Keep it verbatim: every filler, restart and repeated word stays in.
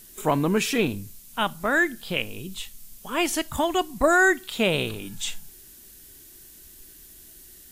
from the machine. A bird cage? Why is it called a bird cage?